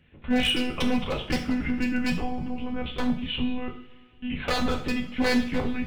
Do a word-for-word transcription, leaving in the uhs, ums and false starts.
Plus euh, un autre aspect que je vais lever dans, dans un instant, qui sont euh, les fans intellectuels qui ont